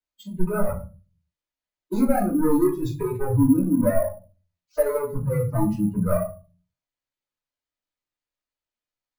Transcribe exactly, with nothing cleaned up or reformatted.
to God. Even religious people who mean well fail to pay attention to God.